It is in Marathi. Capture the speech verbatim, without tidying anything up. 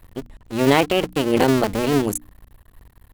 युनायटेड किंगडममधील मुस्लिम